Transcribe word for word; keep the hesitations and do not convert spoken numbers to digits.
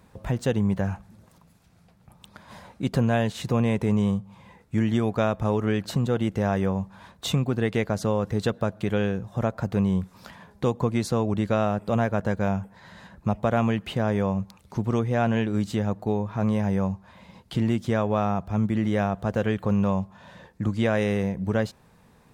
팔 절입니다. 이튿날 시돈에 되니 율리오가 바울을 친절히 대하여 친구들에게 가서 대접받기를 허락하더니 또 거기서 우리가 떠나가다가 맞바람을 피하여 구브로 해안을 의지하고 항해하여 길리기아와 밤빌리아 바다를 건너 루기아의 무라시